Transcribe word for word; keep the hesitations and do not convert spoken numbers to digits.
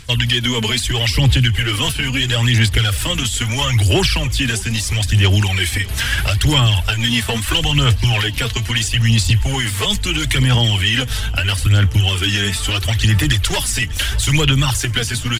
Du Guédo à Bressuire en chantier depuis le vingt février dernier jusqu'à la fin de ce mois. Un gros chantier d'assainissement s'y déroule en effet. À Thouars, un uniforme flambant neuf pour les quatre policiers municipaux et vingt-deux caméras en ville. Un arsenal pour veiller sur la tranquillité des Thouarsais. Ce mois de mars est placé sous le